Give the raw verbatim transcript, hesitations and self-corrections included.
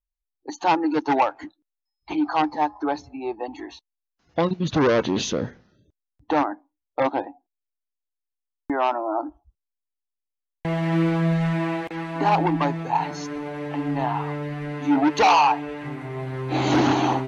It's time to get to work. Can you contact the rest of the Avengers? Only Mister Rogers, sir. Darn. Okay. You're on around. That went by fast. And now, you will die!